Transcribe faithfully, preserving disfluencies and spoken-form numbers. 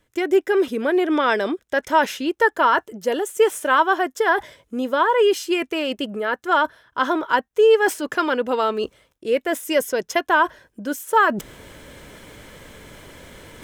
अत्यधिकं हिमनिर्माणं तथा शीतकात् जलस्य स्रावः च निवारयिष्येते इति ज्ञात्वा अहम् अतीव सुखम् अनुभवामि। एतस्य स्वच्छता दुस्साध्या अस्ति।